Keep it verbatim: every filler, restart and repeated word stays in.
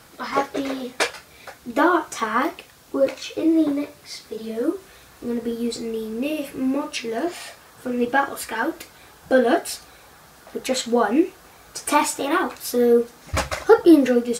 I have the dart tag, which in the next video I'm going to be using the Nerf Modulus from the Battle Scout Bullet with just one to test it out. So hope you enjoyed this